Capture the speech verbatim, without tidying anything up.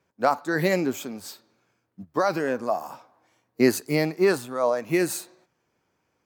Doctor Henderson's brother-in-law is in Israel, and his